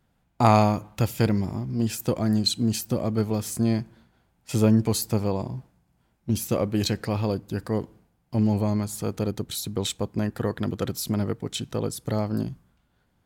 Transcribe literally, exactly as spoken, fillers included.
A ta firma, místo, ani, místo aby vlastně se za ní postavila, místo aby jí řekla, hele, jako omlouváme se, tady to prostě byl špatný krok, nebo tady to jsme nevypočítali správně,